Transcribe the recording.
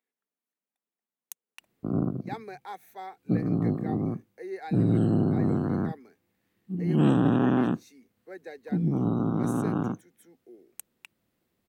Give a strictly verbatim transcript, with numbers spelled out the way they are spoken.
Yame afa le ŋkekea me eye alilikpo ayɔ ƒe hame eye wotsi ƒe dzadzanu mesẽ tututu o.